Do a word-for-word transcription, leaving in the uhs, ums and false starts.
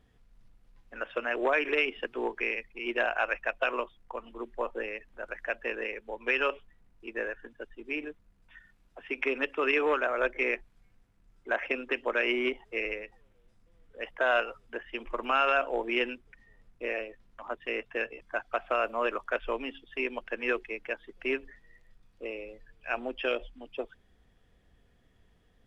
en la zona de Guayle y se tuvo que, que ir a, a rescatarlos con grupos de, de rescate de bomberos y de defensa civil. Así que en esto, Diego, la verdad que la gente por ahí eh, está desinformada o bien eh, nos hace este, estas pasadas, ¿no?, de los casos omisos. Sí, hemos tenido que, que asistir eh, a muchos muchos